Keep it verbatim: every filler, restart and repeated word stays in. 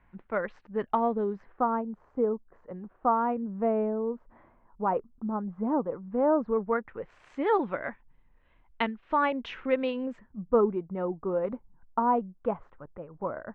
first that all those fine silks and fine veils, why, Mamselle, their veils were worked with silver, and fine trimmings boded no good. I guessed what they were.